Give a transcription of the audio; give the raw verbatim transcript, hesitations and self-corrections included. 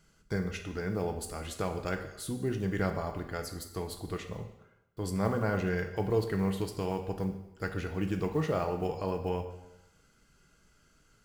ten študent alebo stážista alebo tak súbežne vyrába aplikáciu s tou skutočnou. To znamená, že obrovské množstvo z toho potom takže hodíte do koša alebo, alebo